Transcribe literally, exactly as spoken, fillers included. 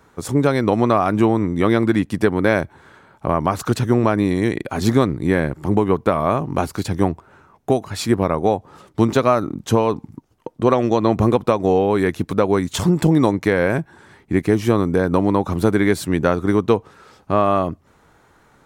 성장에 너무나 안 좋은 영향들이 있기 때문에 아마 마스크 착용만이 아직은 예 방법이 없다. 마스크 착용 꼭 하시기 바라고, 문자가 저 돌아온 거 너무 반갑다고 예 기쁘다고 천 통이 넘게 이렇게 해주셨는데 너무너무 감사드리겠습니다. 그리고 또 아,